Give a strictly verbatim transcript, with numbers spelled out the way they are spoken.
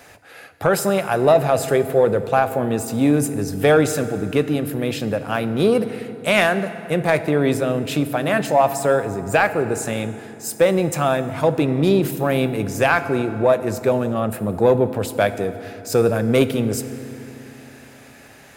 Personally, I love how straightforward their platform is to use. It is very simple to get the information that I need, and Impact Theory's own Chief Financial Officer is exactly the same, spending time helping me frame exactly what is going on from a global perspective so that I'm making this